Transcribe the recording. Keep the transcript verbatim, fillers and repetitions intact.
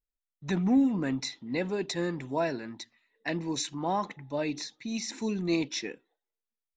The movement never turned violent and was marked by its peaceful nature.